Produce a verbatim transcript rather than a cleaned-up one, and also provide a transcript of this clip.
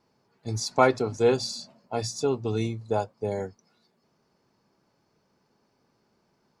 In spite of this, I still believe that there